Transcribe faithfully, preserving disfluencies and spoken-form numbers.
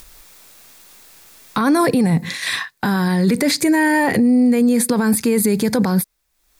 Ano i ne. Litevština není slovanský jazyk, je to balský.